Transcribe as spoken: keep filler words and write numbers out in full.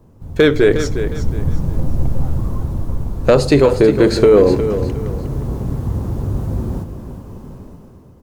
Pilpix. Lass dich auf Pilpix hören.